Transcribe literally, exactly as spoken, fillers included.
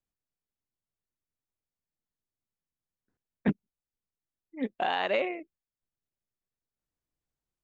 अरे